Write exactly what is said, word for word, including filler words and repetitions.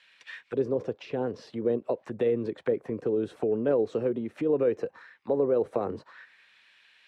There is not a chance. You went up to Dens expecting to lose four nil, so how do you feel about it? Motherwell fans,